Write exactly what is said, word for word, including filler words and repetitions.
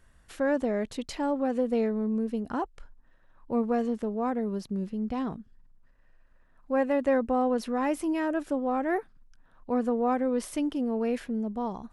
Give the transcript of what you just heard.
Further, to tell whether they were moving up or whether the water was moving down. Whether their ball was rising out of the water or the water was sinking away from the ball.